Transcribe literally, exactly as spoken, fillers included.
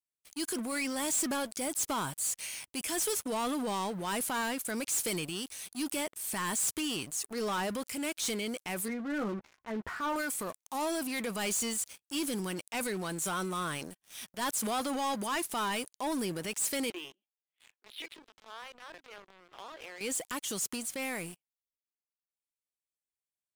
You could worry less about dead spots. Because with wall-to-wall Wi-Fi from Xfinity, you get fast speeds, reliable connection in every room, and power for all of your devices, even when everyone's online. That's wall-to-wall Wi-Fi, only with Xfinity. Restrictions apply, not available in all areas. Actual speeds vary.